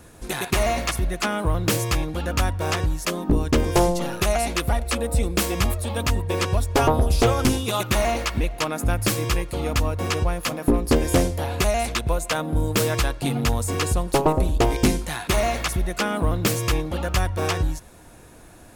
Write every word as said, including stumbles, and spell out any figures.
Yes, we they can't run this thing with the bad bodies, nobody feature. Yeah. See the vibe to the tune, they move to the groove, baby, bust down, show me your yeah. Make one start to the break your body, the wine from the front to the center. Yeah. See the bust that move, where you're talking more, see the song to the beat, we enter. Yeah. We they can't run this thing with the bad bodies.